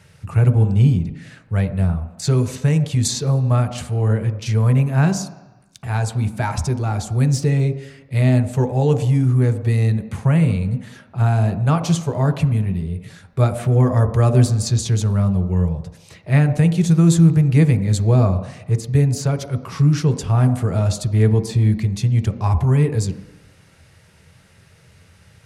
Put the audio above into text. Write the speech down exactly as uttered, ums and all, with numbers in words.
incredible need right now. So thank you so much for joining us as we fasted last Wednesday, and for all of you who have been praying, uh, not just for our community, but for our brothers and sisters around the world. And thank you to those who have been giving as well. It's been such a crucial time for us to be able to continue to operate as a